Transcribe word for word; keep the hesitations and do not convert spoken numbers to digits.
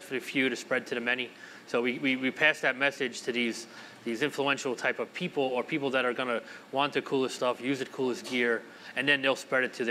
for the few to spread to the many. So we, we, we pass that message to these these influential type of people, or people that are going to want the coolest stuff, use the coolest gear, and then they'll spread it to